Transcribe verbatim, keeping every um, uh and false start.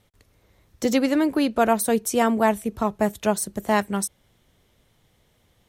Dydw i ddim yn gwybod os wyt ti am werthu popeth dros y bythefnos.